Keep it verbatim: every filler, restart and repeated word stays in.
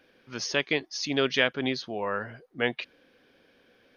The Second Sino-Japanese War meant